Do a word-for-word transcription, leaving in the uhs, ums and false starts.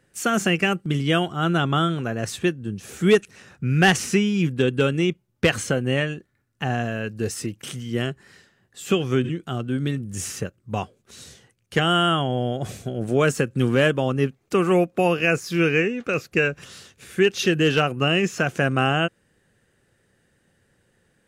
cent cinquante millions en amende à la suite d'une fuite massive de données personnelles euh, de ses clients survenue en deux mille dix-sept. Bon, quand on, on voit cette nouvelle, bon, on n'est toujours pas rassuré parce que fuite chez Desjardins, ça fait mal.